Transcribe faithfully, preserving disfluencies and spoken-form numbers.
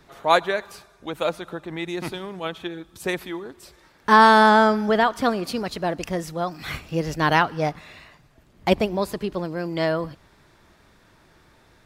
project with us at Crooked Media soon. Why don't you say a few words? Um, without telling you too much about it because, well, it is not out yet. I think most of the people in the room know